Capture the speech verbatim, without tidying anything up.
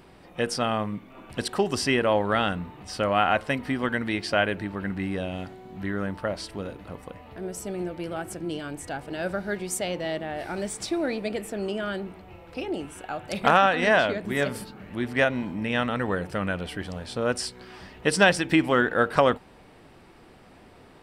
it's um it's cool to see it all run. So I, I think people are going to be excited. People are going to be uh, be really impressed with it, hopefully. I'm assuming there'll be lots of neon stuff. And I overheard you say that uh, on this tour you even get some neon panties out there. Uh, yeah, we have stage. we've gotten neon underwear thrown at us recently. So that's it's nice that people are, are color.